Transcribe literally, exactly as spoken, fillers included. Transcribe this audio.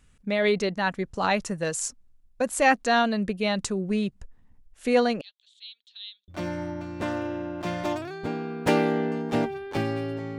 Mary did not reply to this, but sat down and began to weep, feeling at the same time